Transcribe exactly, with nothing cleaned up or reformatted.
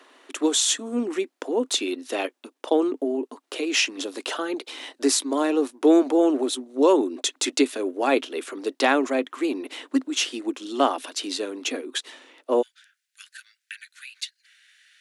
It was soon reported that upon all occasions of the kind, the smile of Bon-Bon was wont to differ widely from the downright grin with which he would laugh at his own jokes, or